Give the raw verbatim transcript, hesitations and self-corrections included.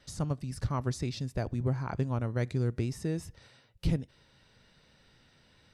some of these conversations that we were having on a regular basis can